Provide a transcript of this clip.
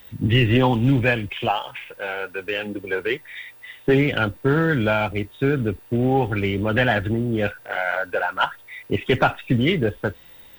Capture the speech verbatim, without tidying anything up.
vision nouvelle classe euh, de B M W. C'est un peu leur étude pour les modèles à venir euh, de la marque. Et ce qui est particulier de cette